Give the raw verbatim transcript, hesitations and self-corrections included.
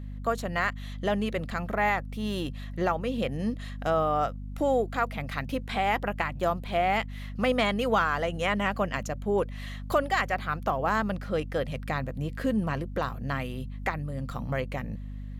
ก็ชนะแล้วนี่เป็นครั้งแรกที่เราไม่เห็นผู้เข้าแข่งขันที่แพ้ประกาศยอมแพ้ไม่แมนนี่หว่าอะไรเงี้ยนะคนอาจจะพูดคนก็อาจจะถามต่อว่ามันเคยเกิดเหตุการณ์แบบนี้ขึ้นมาหรือเปล่าในการเมืองของอเมริกัน